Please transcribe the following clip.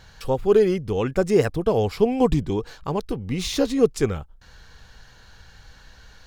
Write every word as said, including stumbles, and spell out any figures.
সফরের এই দলটা যে এতটা অসংগঠিত আমার তো বিশ্বাসই হচ্ছে না!